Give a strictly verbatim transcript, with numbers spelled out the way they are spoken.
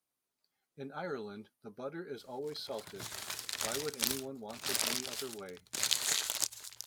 In Ireland, the butter is always salted. Why would anyone want it any other way?